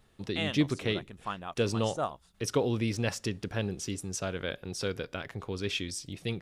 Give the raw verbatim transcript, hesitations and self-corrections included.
that you and duplicate I can find out does not, myself. It's got all these nested dependencies inside of it, and so that that can cause issues. You think